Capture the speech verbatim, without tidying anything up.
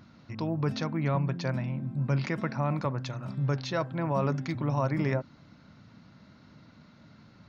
तो वो बच्चा कोई आम बच्चा नहीं बल्कि पठान का बच्चा था। बच्चा अपने वालिद की कुल्हाड़ी ले